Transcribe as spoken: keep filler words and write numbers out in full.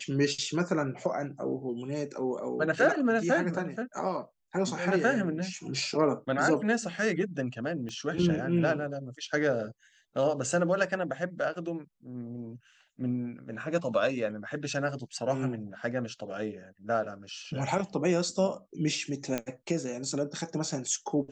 مش مثلا حقن او هرمونات او او ما انا فاهم ما انا فاهم حاجه ثانيه. اه حاجه صحيه، انا فاهم يعني مش مش غلط. ما انا عارف ان هي صحيه جدا كمان، مش وحشه يعني. لا لا لا ما فيش حاجه. اه بس انا بقول لك انا بحب اخده من من من حاجه طبيعيه يعني. ما بحبش انا اخده بصراحه من حاجه مش طبيعيه يعني. لا لا مش ما الحاجه الطبيعيه يا اسطى مش متركزه يعني. مثلا لو انت خدت مثلا سكوب